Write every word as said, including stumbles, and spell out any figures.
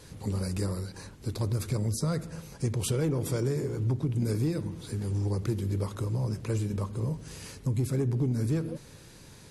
pendant la guerre de trente-neuf quarante-cinq. Et pour cela, il en fallait beaucoup de navires. Vous vous rappelez du débarquement, des plages du débarquement. Donc il fallait beaucoup de navires.